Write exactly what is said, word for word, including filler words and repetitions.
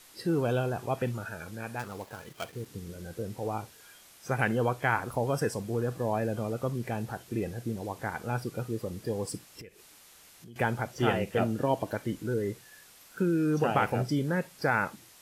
ชื่อไว้แล้วแหละว่าเป็นมหาอำนาจด้านอวกาศอีกประเทศหนึ่งแล้วนะเติ้ลเพราะว่าสถานีอวกาศเขาก็เสร็จสมบูรณ์เรียบร้อยแล้วเนาะแล้วก็มีการผลัดเปลี่ยนนักบินอวกาศล่าสุดก็คือสวนโจสิบเจ็ดมีการผลัดเปลี่ยนเป็นรอบปกติเลยคือบทบาทของจีนน่าจะ